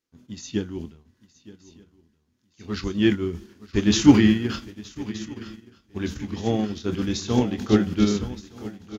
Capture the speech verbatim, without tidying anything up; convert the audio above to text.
ici à Lourdes, qui rejoignait le Télésourire pour les plus grands adolescents, l'école de